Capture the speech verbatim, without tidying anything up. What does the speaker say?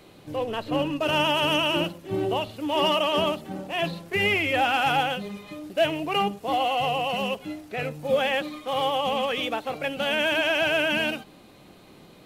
Unas sombras, dos moros espías de un grupo que el puesto iba a sorprender.